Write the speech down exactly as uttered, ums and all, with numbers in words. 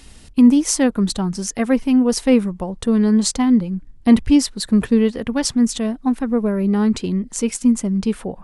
In these circumstances, everything was favourable to an understanding, and peace was concluded at Westminster on February nineteenth, sixteen seventy-four.